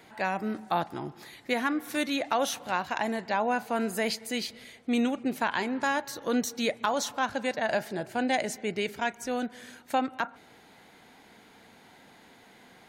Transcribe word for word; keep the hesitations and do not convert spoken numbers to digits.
Abgabenordnung. Wir haben für die Aussprache eine Dauer von sechzig Minuten vereinbart, und die Aussprache wird eröffnet von der S P D-Fraktion, vom Ab